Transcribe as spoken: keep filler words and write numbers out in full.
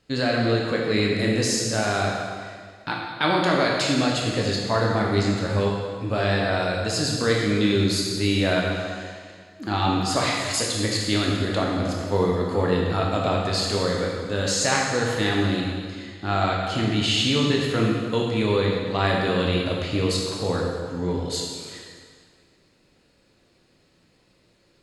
use Adam really quickly, and this, uh, I, I won't talk about it too much because it's part of my reason for hope, but uh, this is breaking news. The uh, um, so I have such mixed feelings. We were talking about this before we recorded uh, about this story, but the Sackler family uh, can be shielded from opioid liability appeals court rules.